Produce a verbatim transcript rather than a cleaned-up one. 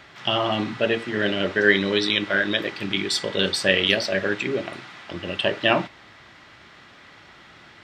Um, but if you're in a very noisy environment, it can be useful to say, yes, I heard you, and I'm, I'm going to type now.